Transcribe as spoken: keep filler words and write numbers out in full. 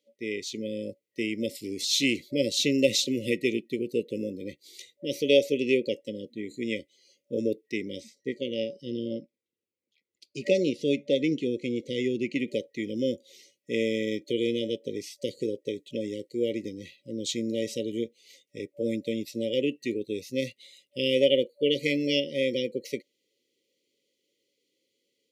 てしまっていますし、まあ、信頼してもらえているっていうことだと思うんでね、まあ、それはそれでよかったなというふうには思っています。だから、あの、いかにそういった臨機応変に対応できるかっていうのも、えー、トレーナーだったりスタッフだったりっていうのは役割でね、あの信頼される、えー、ポイントにつながるっていうことですね。えー、だからここら辺が、えー、外国籍